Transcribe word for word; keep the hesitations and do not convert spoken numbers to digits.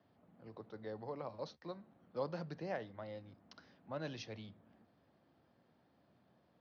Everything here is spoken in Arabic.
اللي كنت جايبه لها اصلا، اللي هو الدهب بتاعي، ما يعني ما انا اللي شاريه.